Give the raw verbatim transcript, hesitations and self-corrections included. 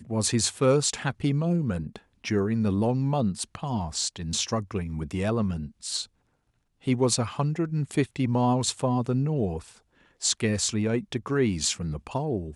was his first happy moment during the long months passed in struggling with the elements. He was a hundred and fifty miles farther north, scarcely eight degrees from the pole.